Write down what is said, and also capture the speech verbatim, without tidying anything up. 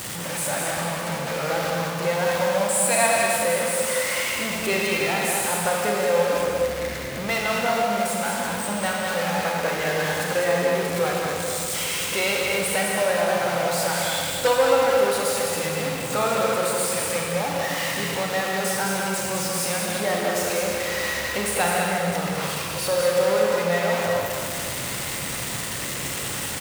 como sea que estés y que digas, a partir de hoy, me nombro a mí misma una mujer apantallada, real y virtual, que está empoderada para usar todos los recursos que tiene, todos los recursos que tenga y ponerlos a mi disposición y a los que están en el mundo. Sobre todo el primero,